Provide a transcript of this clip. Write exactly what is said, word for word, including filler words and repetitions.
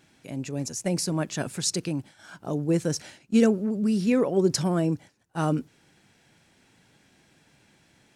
and joins us. Thanks so much uh, for sticking uh, with us. You know, we hear all the time, um,